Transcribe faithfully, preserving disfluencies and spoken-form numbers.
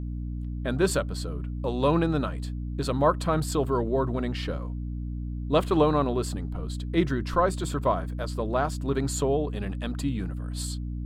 And this episode, Alone in the Night, is a Mark Time Silver Award-winning show. Left alone on a listening post, Adru tries to survive as the last living soul in an empty universe.